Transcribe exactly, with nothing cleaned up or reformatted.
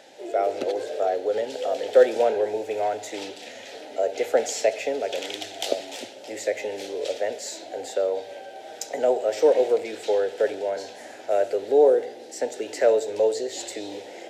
thousand votes by women. Um, in thirty-one, we're moving on to a different section, like a new, um, new section, new events. And so, I know a short overview for thirty-one. Uh, the Lord essentially tells Moses to